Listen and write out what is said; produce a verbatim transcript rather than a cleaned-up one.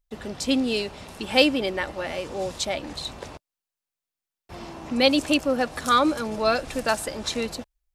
to continue behaving in that way or change. Many people have come and worked with us at Intuitive